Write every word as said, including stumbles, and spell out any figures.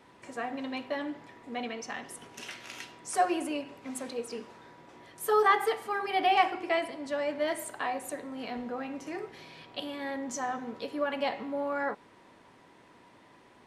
because I'm gonna make them many, many times. So easy and so tasty. So that's it for me today. I hope you guys enjoy this. I certainly am going to. And um, if you want to get more